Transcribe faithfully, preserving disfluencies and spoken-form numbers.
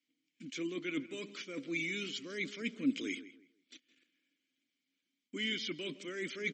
and to look at a book that we use very frequently. We use the book very frequently.